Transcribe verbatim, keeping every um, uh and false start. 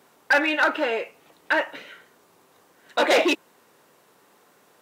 I mean, okay. I, okay, he